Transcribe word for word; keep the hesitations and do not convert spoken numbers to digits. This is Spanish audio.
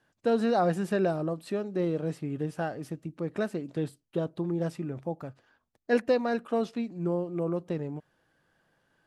Entonces, a veces se le da la opción de recibir esa, ese tipo de clase. Entonces, ya tú miras si lo enfocas. El tema del CrossFit no, no lo tenemos.